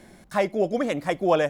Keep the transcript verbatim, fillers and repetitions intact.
ใครกลัวกูไม่เห็นใครกลัวเลย